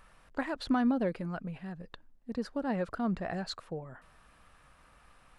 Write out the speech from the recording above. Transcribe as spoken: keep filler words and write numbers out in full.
Perhaps my mother can let me have it. It is what I have come to ask for."